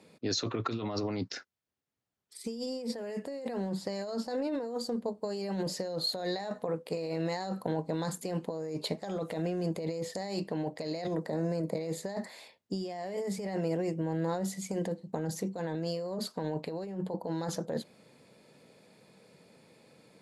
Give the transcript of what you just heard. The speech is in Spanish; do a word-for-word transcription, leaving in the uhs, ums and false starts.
Y eso creo que es lo más bonito. Sí, sobre todo ir a museos. A mí me gusta un poco ir a museos sola porque me ha dado como que más tiempo de checar lo que a mí me interesa y como que leer lo que a mí me interesa y a veces ir a mi ritmo, ¿no? A veces siento que cuando estoy con amigos como que voy un poco más apresurada.